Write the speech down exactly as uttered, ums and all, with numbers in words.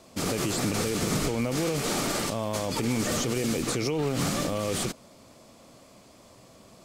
Подопечным такого набора, понимаем, что все время тяжелое.